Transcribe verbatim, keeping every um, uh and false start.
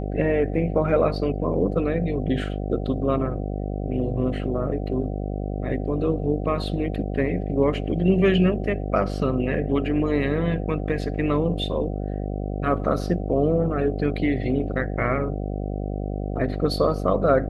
é, tem correlação com a outra, né? E o bicho fica tudo lá na, no rancho lá e tudo. Aí quando eu vou, passo muito tempo, gosto tudo, não vejo nem o tempo passando, né? Vou de manhã, quando pensa que não, o sol já tá se pondo, aí eu tenho que vir pra casa. Aí fica só a saudade.